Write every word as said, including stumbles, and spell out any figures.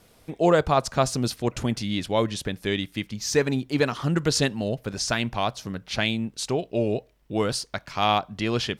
auto parts customers for twenty years. Why would you spend thirty, fifty, seventy, even one hundred percent more for the same parts from a chain store or, worse, a car dealership?